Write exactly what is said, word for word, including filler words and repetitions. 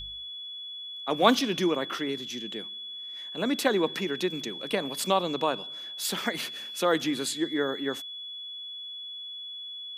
I want you to do what I created you to do. And let me tell you what Peter didn't do. Again, what's not in the Bible. Sorry, sorry, Jesus, you're, you're, you're